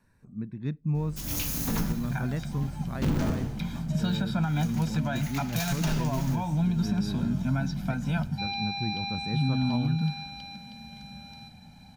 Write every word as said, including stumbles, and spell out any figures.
mit Rhythmus, wenn man verletzungsfrei bleibt. Esse estacionamento você vai apenas regular o volume do sensor, não tem mais o que fazer. Ó. Natürlich auch das Selbstvertrauen.